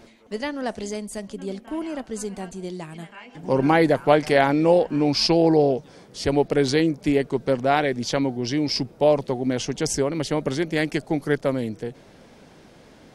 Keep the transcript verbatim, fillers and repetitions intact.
Vedranno la presenza anche di alcuni rappresentanti dell'ANA. Ormai da qualche anno non solo siamo presenti ecco, per dare diciamo così, un supporto come associazione, ma siamo presenti anche concretamente.